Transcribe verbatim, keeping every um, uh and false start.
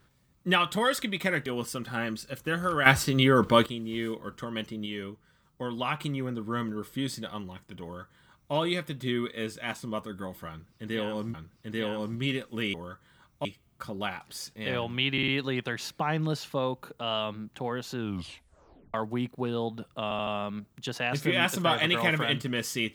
Now, Taurus can be kind of dealt with sometimes. If they're harassing you or bugging you or tormenting you or locking you in the room and refusing to unlock the door, all you have to do is ask them about their girlfriend, and they'll yeah. and they'll yeah. immediately or collapse. And they'll immediately, they're spineless folk. Um, Tauruses are weak-willed. Um, just ask if them you ask them about any kind of intimacy,